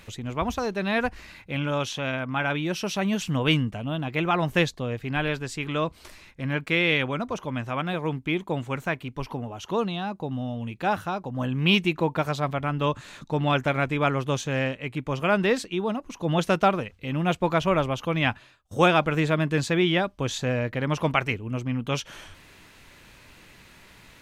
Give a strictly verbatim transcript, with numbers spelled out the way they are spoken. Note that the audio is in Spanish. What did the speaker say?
Si nos vamos a detener en los eh, maravillosos años noventa, ¿no? En aquel baloncesto de finales de siglo en el que, bueno, pues comenzaban a irrumpir con fuerza equipos como Baskonia, como Unicaja, como el mítico Caja San Fernando como alternativa a los dos eh, equipos grandes. Y bueno, pues como esta tarde, en unas pocas horas, Baskonia juega precisamente en Sevilla, pues eh, queremos compartir unos minutos